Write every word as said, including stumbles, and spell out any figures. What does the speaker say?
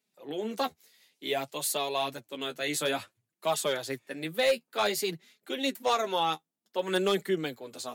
lunta ja tossa ollaan otettu noita isoja kasoja sitten, niin veikkaisin, kyllä niitä varmaan tuommoinen noin kymmenkunta saa.